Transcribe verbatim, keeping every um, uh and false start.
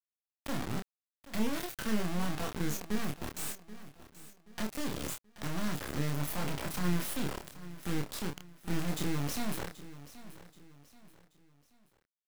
And the other kind of Mudbottom's madness. At these, the latter may have afforded a finer field for an acute and vigilant observer.